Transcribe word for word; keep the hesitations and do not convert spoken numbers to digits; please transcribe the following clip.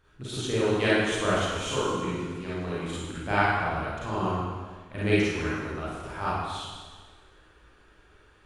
Missus Dale again expressed her certainty that the young ladies would be back by that time, and Major Brinkley left the house.